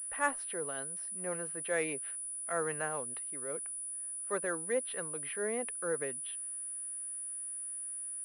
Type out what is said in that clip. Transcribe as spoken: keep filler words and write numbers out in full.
Pasture lands, known as the Jaif, are renowned, he wrote, for their rich and luxuriant herbage.